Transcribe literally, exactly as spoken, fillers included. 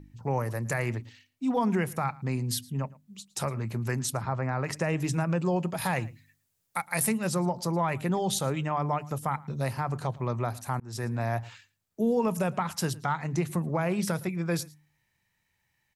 Chloe, then David. You wonder if that means you're not totally convinced about having Alex Davies in that middle order, but hey, I think there's a lot to like. And also, you know, I like the fact that they have a couple of left-handers in there. All of their batters bat in different ways. I think that there's